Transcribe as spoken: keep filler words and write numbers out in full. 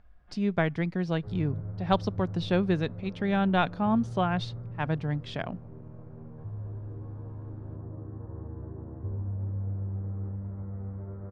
to you by drinkers like you. To help support the show, visit patreon.com slash have a drink show.